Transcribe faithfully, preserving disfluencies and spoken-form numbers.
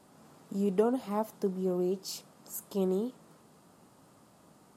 You don't have to be rich, skinny.